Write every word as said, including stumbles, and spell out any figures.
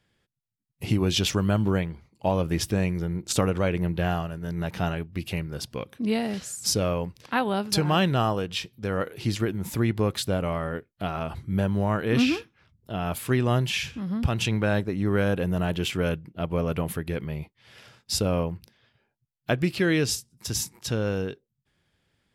he was just remembering all of these things and started writing them down. And then that kind of became this book. Yes. So I love that. To my knowledge, there are, he's written three books that are uh, memoir-ish. Mm-hmm. Uh, Free Lunch, mm-hmm. Punching Bag that you read, and then I just read Abuela, Don't Forget Me. So I'd be curious to to